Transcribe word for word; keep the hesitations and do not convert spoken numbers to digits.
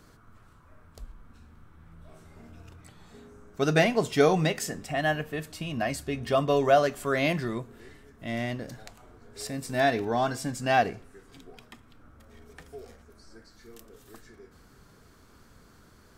For the Bengals, Joe Mixon, ten out of fifteen. Nice big jumbo relic for Andrew. And Cincinnati. We're on to Cincinnati.